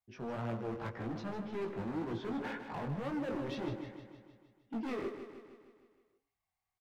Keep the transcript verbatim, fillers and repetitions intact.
좋아하고 다 괜찮게 보는 것을 거부한다는 것이 이게